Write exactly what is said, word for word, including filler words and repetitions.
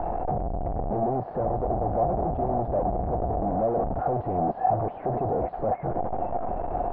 In these cells, the vital genes that encode melanoproteins have restricted expression.